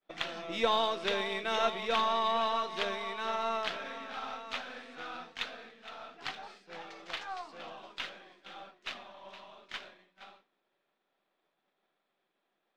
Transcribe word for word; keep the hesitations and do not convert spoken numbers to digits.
یا زینب یا زینب